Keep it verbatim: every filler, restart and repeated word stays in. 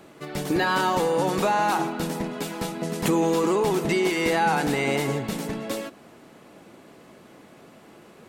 Naomba turudiane.